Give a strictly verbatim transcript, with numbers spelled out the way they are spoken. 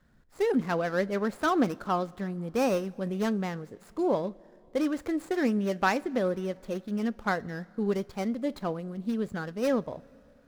Soon, however, there were so many calls during the day when the young man was at school that he was considering the advisability of taking in a partner who would attend to the towing when he was not available.